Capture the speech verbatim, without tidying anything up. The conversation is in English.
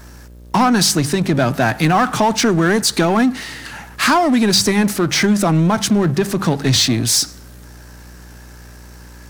Honestly, think about that. In our culture, where it's going, how are we going to stand for truth on much more difficult issues?